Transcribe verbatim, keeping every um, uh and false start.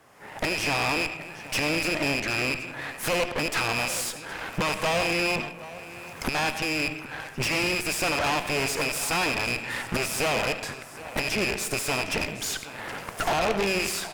and John, James and Andrew, Philip and Thomas, Bartholomew, Matthew, James the son of Alphaeus, and Simon the Zealot, and Judas the son of James. All these